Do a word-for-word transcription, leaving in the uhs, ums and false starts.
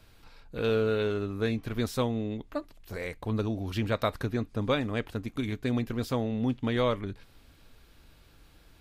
uh, da intervenção, pronto, é quando o regime já está decadente também, não é? Portanto, tem uma intervenção muito maior